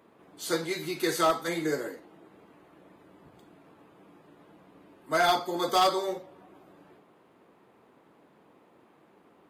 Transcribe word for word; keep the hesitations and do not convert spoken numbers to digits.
संजीदगी के साथ नहीं ले रहे। मैं आपको बता दूं,